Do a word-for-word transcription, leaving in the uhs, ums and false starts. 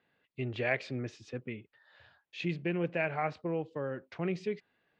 in Jackson, Mississippi. She's been with that hospital for twenty-six